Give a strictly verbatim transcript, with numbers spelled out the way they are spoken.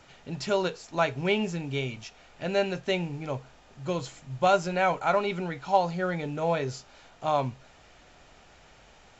until it's like wings engage, and then the thing, you know, goes buzzing out. I don't even recall hearing a noise. Um,